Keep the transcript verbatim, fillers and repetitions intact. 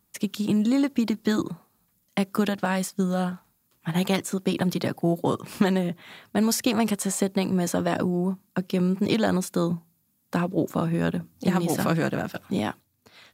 skal give en lille bitte bid af good advice videre. Man har ikke altid bedt om de der gode råd, men, øh, men måske man kan tage sætningen med sig hver uge og gemme den et eller andet sted, der har brug for at høre det. Jeg har brug for at høre det i hvert fald. Ja.